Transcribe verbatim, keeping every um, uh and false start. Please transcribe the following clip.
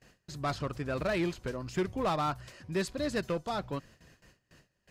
Va sortir dels rails per on circulava després de topar contra